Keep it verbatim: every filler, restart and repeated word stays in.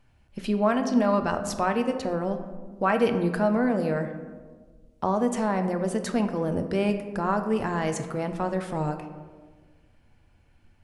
If you wanted to know about Spotty the Turtle, why didn't you come earlier? All the time there was a twinkle in the big, goggly eyes of Grandfather Frog.